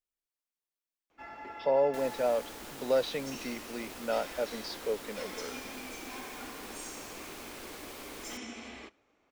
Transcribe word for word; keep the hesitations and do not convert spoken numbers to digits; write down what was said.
Paul went out, blushing deeply, not having spoken a word.